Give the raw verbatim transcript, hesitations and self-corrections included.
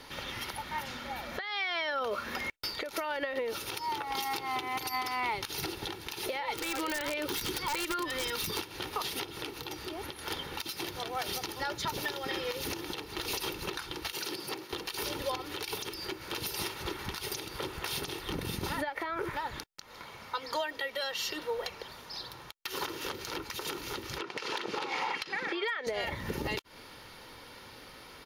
Fail! You'll probably know who. Yes. Yeah, Beeble know who. Beeble. Alright, now chuck another one at you. Need one. Does that count? No. I'm going to do a super whip. Did you land it?